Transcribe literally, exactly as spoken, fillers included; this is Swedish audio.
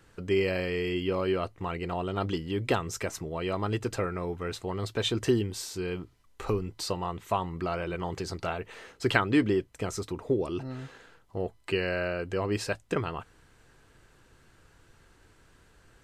Det gör ju att marginalerna blir ju ganska små. Gör man lite turnovers, får någon special teams punt som man famlar eller någonting sånt där, så kan det ju bli ett ganska stort hål. Mm. Och eh, det har vi sett i de här matcherna.